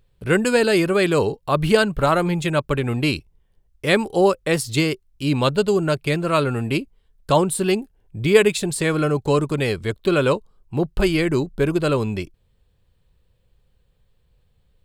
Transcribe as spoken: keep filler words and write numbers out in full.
రెండువేల ఇరవైలో అభియాన్ ప్రారంభించినప్పటి నుండి ఎంఓఎస్జె ఈ మద్దతు ఉన్న కేంద్రాల నుండి కౌన్సెలింగ్, డి అడిక్షన్ సేవలను కోరుకునే వ్యక్తులలో ముప్పై ఏడు పెరుగుదల ఉంది.